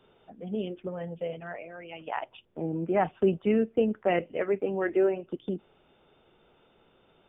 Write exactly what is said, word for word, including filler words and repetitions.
any influenza in our area yet. And yes, we do think that everything we're doing to keep